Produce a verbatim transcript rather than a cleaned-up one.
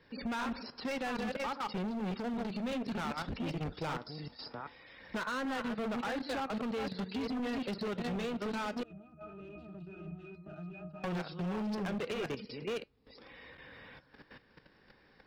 Ik maart tweeduizend achttien vonden de gemeenteraadsverkiezingen plaats. Naar aanleiding van de uitslag van deze verkiezingen is door de gemeenteraad benoemd en beëdigd.